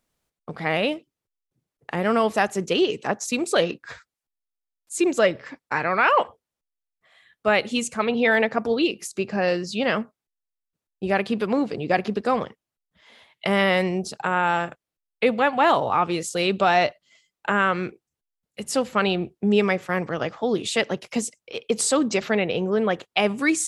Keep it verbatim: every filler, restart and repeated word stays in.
Okay. I don't know if that's a date. That seems like, seems like, I don't know. But he's coming here in a couple weeks because, you know, you got to keep it moving. You got to keep it going. And uh, it went well, obviously. But um, it's so funny. Me and my friend were like, holy shit. Like, because it's so different in England. Like every